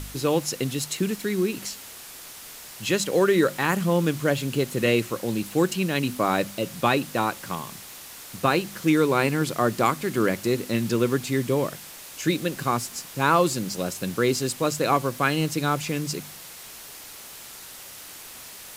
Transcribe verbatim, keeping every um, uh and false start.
results in just two to three weeks. Just order your at-home impression kit today for only fourteen ninety-five at Byte dot com. Byte clear liners are doctor-directed and delivered to your door. Treatment costs thousands less than braces, plus they offer financing options.